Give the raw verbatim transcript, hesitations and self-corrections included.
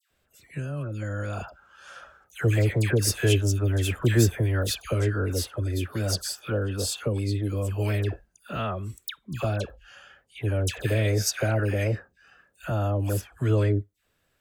You know, they're uh, they're making good decisions and they're just reducing your exposure to some of these risks that are just so easy to avoid. Um, but, you know, today, Saturday, um, with really